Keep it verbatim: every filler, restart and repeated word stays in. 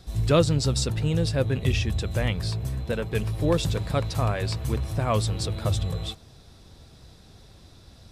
Dozens of subpoenas have been issued to banks that have been forced to cut ties with thousands of customers.